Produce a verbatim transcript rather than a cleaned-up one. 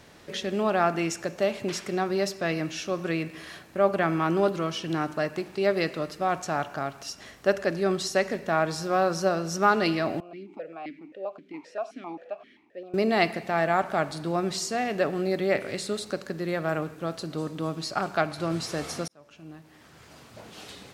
Ir norādījis, ka tehniski nav iespējams šobrīd programmā nodrošināt, lai tiktu ievietots vārds ārkārtas. Tad, kad jums sekretāris zvanīja un informēja par to, ka tiek sasaukta, viņi minēja, ka tā ir ārkārtas domes sēde, un ir, es uzskatu, ka ir ievērota procedūra domes, ārkārtas domes sēdes sasaukšanai.